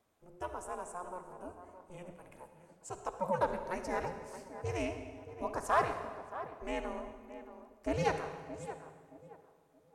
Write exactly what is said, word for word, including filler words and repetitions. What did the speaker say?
మొత్తం మసాలా సాంబార్ ముందు ఏది పనికిరాదు. సో తప్పకుండా మీరు ట్రై చేయాలి. ఇది ఒకసారి నేను తెలియక